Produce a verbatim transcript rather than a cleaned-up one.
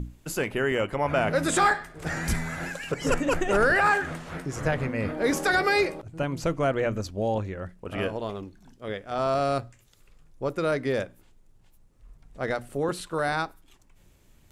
Sink. Here we go. Come on back. It's a shark! He's attacking me. He's stuck on me! I'm so glad we have this wall here. What'd you uh, get? Hold on. Okay. Uh, what did I get? I got four scrap.